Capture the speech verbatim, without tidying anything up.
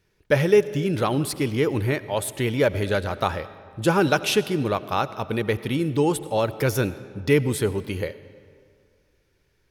پہلے تین راؤنڈز کے لیے انہیں آسٹریلیا بھیجا جاتا ہے جہاں لکشیا کی ملاقات اپنے بہترین دوست اور کزن ڈیبو سے ہوتی ہے۔